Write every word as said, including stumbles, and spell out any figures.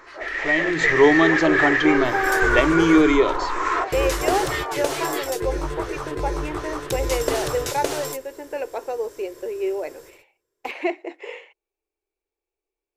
Friends, Romans and countrymen, lend me your ears. Eh, yo, yo cuando me pongo un poquito impaciente después de, de, de un rato de ciento ochenta lo paso a doscientos y digo, bueno.